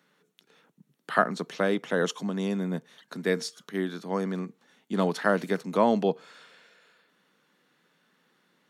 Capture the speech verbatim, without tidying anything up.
patterns of play, players coming in in a condensed period of time, and you know it's hard to get them going. But